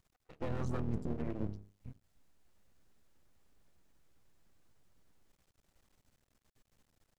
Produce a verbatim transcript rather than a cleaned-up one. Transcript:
En azından bitirmeyelim.